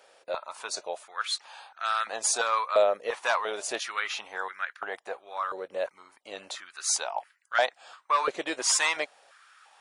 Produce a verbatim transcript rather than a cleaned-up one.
a physical force. Um, and so um, if that were the situation here, we might predict that water would net move into the cell, right? Well, we could do the same